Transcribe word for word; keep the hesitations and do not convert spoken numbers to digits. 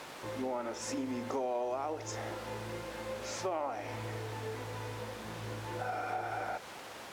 You wanna see me go all out? Fine. Uh...